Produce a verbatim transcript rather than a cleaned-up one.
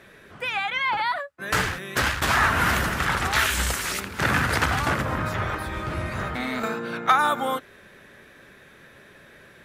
I want